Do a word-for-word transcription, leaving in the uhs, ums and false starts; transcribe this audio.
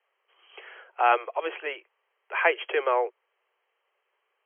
Um, obviously, the H T M L